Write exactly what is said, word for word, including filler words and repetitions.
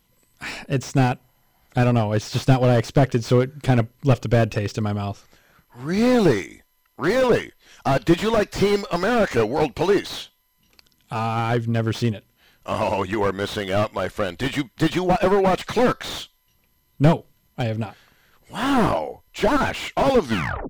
it's not, I don't know, it's just not what I expected, so it kind of left a bad taste in my mouth. Really? Really? Uh, did you like Team America, World Police? Uh, I've never seen it. Oh, you are missing out, my friend. Did you did you ever watch Clerks? No, I have not. Wow. Josh, all of you.